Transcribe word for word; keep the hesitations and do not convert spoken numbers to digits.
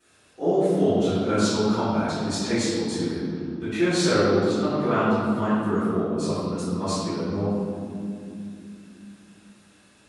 All forms of personal combat are distasteful to him. The pure cerebral does not go out and fight for reform as often as the muscular nor